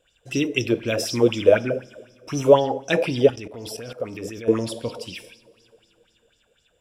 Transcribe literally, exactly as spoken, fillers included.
et de places modulables, pouvant accueillir des concerts comme des événements sportifs.